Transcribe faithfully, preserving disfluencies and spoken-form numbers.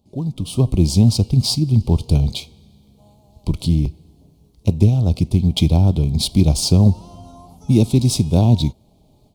quanto sua presença tem sido importante, porque é dela que tenho tirado a inspiração e a felicidade